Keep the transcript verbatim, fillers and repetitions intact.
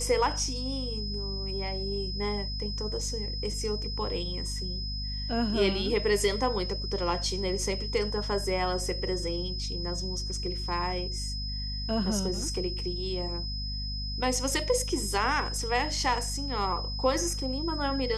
ser latino, e aí, né, tem todo esse, esse outro porém, assim. Uhum. E ele representa muito a cultura latina, ele sempre tenta fazer ela ser presente nas músicas que ele faz, uhum. nas coisas que ele cria. Mas se você pesquisar, você vai achar, assim, ó, coisas que o Lin-Manuel Miranda